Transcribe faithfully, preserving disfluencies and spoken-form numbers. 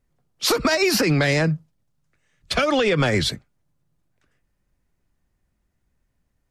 It's amazing, man. Totally amazing.